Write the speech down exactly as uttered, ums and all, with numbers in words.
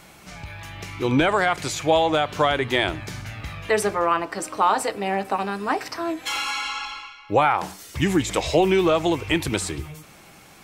You'll never have to swallow that pride again. There's a Veronica's Claws at Marathon on Lifetime. Wow, you've reached a whole new level of intimacy.